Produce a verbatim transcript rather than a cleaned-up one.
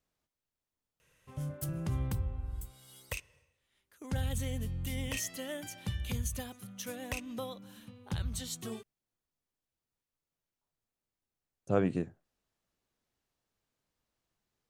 Cries in the distance, can't stop the tremble. I'm just a... Tabii ki.